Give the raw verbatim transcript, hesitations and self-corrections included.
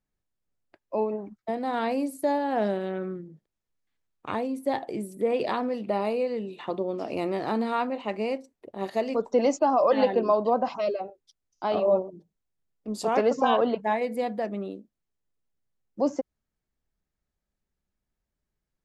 قول. انا عايزه عايزه ازاي اعمل دعايه للحضانه. يعني انا هعمل حاجات هخلي كنت كل لسه هقول لك عليه. الموضوع ده حالا. ايوه. اه، مش كنت عارفه لسه بقى هقول لك. الدعايه دي ابدا منين. بصي